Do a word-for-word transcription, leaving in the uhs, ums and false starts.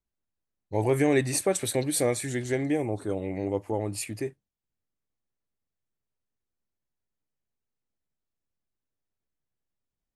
En vrai, viens, on les dispatch parce qu'en plus, c'est un sujet que j'aime bien, donc euh, on, on va pouvoir en discuter.